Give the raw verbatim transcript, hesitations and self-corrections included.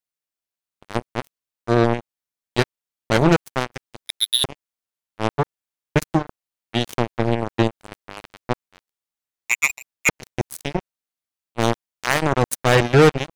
ein oder zwei Löwen